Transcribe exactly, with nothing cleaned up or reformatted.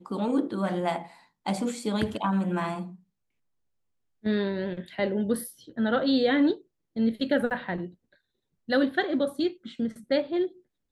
كروت ولا اشوف شريك اعمل معاه؟ امم حلو. بصي، انا رأيي يعني ان في كذا حل. لو الفرق بسيط مش مستاهل،